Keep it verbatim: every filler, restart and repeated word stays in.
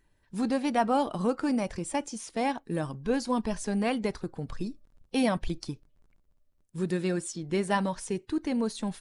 Vous devez d'abord reconnaître et satisfaire leurs besoins personnels d'être compris et impliqués. Vous devez aussi désamorcer toute émotion